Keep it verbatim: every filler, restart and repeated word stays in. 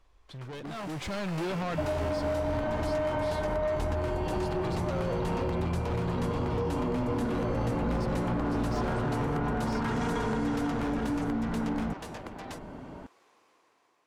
Right now. We're trying real hard to fix it.